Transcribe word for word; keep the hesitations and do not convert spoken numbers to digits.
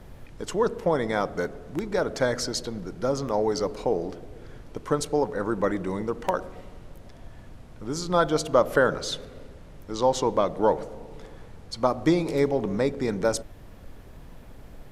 It's worth pointing out that we've got a tax system that doesn't always uphold the principle of everybody doing their part. This is not just about fairness. This is also about growth. It's about being able to make the investment